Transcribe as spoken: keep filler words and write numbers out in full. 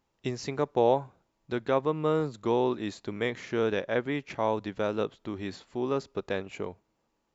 In Singapore, the government's goal is to make sure that every child develops to his fullest potential.